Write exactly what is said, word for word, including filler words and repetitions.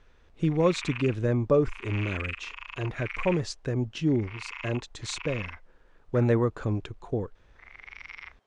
He was to give them both in marriage, and had promised them jewels and to spare, when they were come to court.